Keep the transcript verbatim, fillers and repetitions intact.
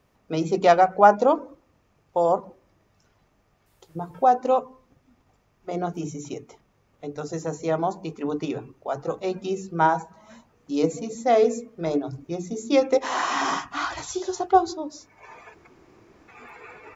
Me dice que haga cuatro por más cuatro menos diecisiete. Entonces hacíamos distributiva. cuatro equis más dieciséis menos diecisiete. ¡Ah! Ahora sí los aplausos.